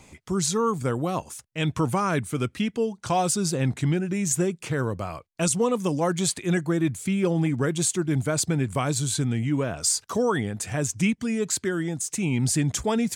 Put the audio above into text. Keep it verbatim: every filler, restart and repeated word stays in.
preserve their wealth, and provide for the people, causes, and communities they care about. As one of the largest integrated fee-only registered investment advisors in the U S, Corient has deeply experienced teams in twenty-three